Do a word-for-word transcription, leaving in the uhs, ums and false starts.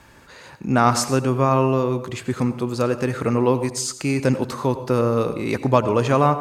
Následoval, když bychom to vzali tedy chronologicky, ten odchod Jakuba Doležala,